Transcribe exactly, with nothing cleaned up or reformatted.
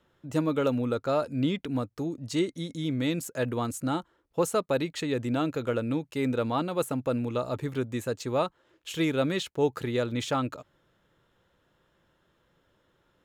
ಮಾಧ್ಯಮಗಳ ಮೂಲಕ ನೀಟ್ ಮತ್ತು ಜೆಇಇ ಮೇನ್ಸ್ ಅಡ್ವಾನ್ಸ್ನ ಹೊಸ ಪರೀಕ್ಷೆಯ ದಿನಾಂಕಗಳನ್ನು ಕೇಂದ್ರ ಮಾನವ ಸಂಪನ್ಮೂಲ ಅಭಿವೃದ್ಧಿ ಸಚಿವ ಶ್ರೀ ರಮೇಶ್ ಪೋಖ್ರಿಯಲ್ ನಿಶಾಂಕ್